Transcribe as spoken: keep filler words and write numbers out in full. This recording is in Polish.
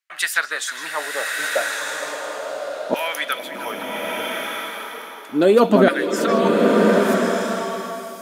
Witam cię serdecznie, Michał Budowski, witam. O, witam cię, Michał. No i opowiadaj, co...